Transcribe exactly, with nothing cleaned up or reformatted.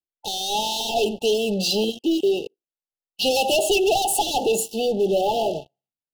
Ah, entendi. Chega até a ser engraçado esse filme, né?